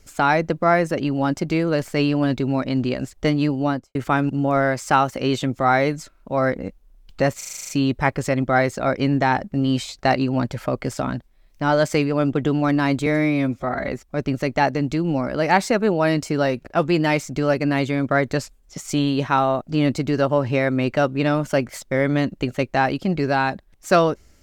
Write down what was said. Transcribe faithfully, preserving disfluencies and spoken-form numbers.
side the brides that you want to do. Let's say you want to do more Indians, then you want to find more South Asian brides, or let's see Pakistani brides are in that niche that you want to focus on. Now, let's say if you want to do more Nigerian brides or things like that, then do more. Like, actually, I've been wanting to, like, it would be nice to do, like, a Nigerian bride just to see how, you know, to do the whole hair makeup, you know, it's like experiment, things like that. You can do that. So